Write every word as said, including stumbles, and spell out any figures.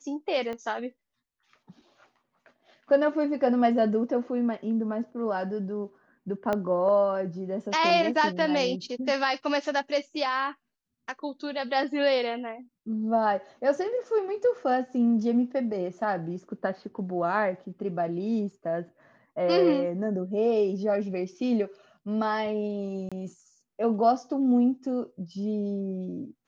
inteira, sabe? Quando eu fui ficando mais adulta, eu fui indo mais pro lado do, do pagode, dessas é, coisas exatamente. Assim, né? Você vai começando a apreciar a cultura brasileira, né? Vai. Eu sempre fui muito fã, assim, de M P B, sabe? Escutar Chico Buarque, Tribalistas, é, uhum. Nando Reis, Jorge Vercillo, mas eu gosto muito de,